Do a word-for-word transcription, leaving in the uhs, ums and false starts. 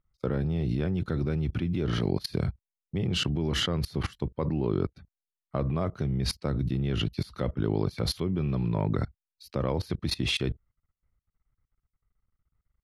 В стороне я никогда не придерживался. Меньше было шансов, что подловят. Однако места, где нежити скапливалось особенно много, старался посещать